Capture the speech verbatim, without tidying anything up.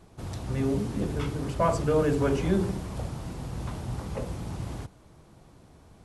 I mean, if the responsibility is what you